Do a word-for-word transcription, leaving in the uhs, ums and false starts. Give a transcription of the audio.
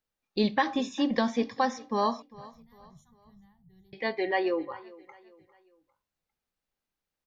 Il participe dans ces trois sports dans l'État de l'Iowa.